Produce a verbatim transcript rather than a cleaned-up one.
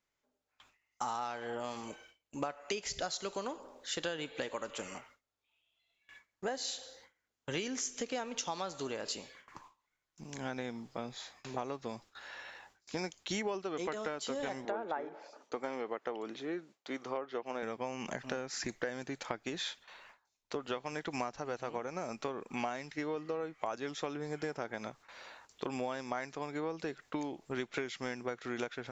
আর বা টেক্সট আসলো কোনো, সেটা রিপ্লাই করার জন্য। ব্যাস, রিলস থেকে আমি ছ মাস দূরে আছি। আরে বাস, ভালো তো। কিন্তু কি বলতো ব্যাপারটা, তোকে আমি তোকে আমি ব্যাপারটা বলছি, তুই ধর যখন এরকম একটা শিফট টাইমে তুই থাকিস, তোর যখন একটু মাথা ব্যথা করে না, তোর মাইন্ড কি বলতো ওই পাজেল সলভিং এর দিকে থাকে না, তোর মাইন্ড তখন কি বলতো একটু রিফ্রেশমেন্ট বা একটু রিল্যাক্সেশন